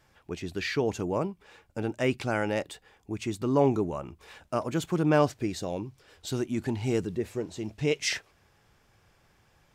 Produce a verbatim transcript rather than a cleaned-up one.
which is the shorter one, and an A clarinet, which is the longer one. Uh, I'll just put a mouthpiece on so that you can hear the difference in pitch.